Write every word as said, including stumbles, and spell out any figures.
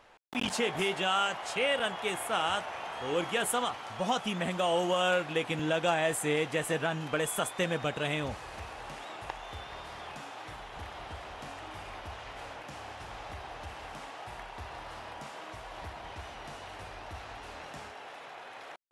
पीछे भेजा, छह रन के साथ और गया समा। बहुत ही महंगा ओवर, लेकिन लगा ऐसे जैसे रन बड़े सस्ते में बट रहे हों।